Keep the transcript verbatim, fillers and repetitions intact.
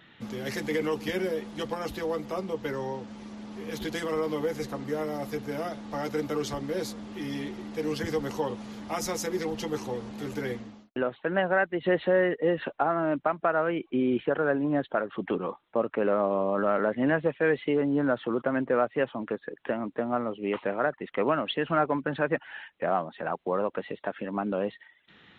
Hay gente que no lo quiere, yo por ahora estoy aguantando, pero estoy valorando veces cambiar a C T A, pagar treinta euros al mes y tener un servicio mejor. Asa el servicio mucho mejor que el tren. Los trenes gratis ese es pan para hoy y cierre de líneas para el futuro, porque lo, lo, las líneas de F E B siguen yendo absolutamente vacías aunque se ten, tengan los billetes gratis, que bueno, sí es una compensación, pero vamos, el acuerdo que se está firmando es